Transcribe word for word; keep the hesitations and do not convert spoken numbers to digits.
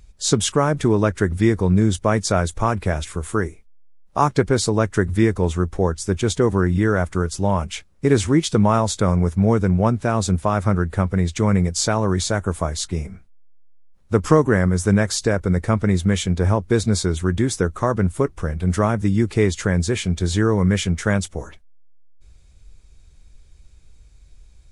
Subscribe to Electric Vehicle News Bite-Size Podcast for free. Octopus Electric Vehicles reports that just over a year after its launch, it has reached a milestone with more than one thousand five hundred companies joining its salary sacrifice scheme. The program is the next step in the company's mission to help businesses reduce their carbon footprint and drive the U K's transition to zero-emission transport.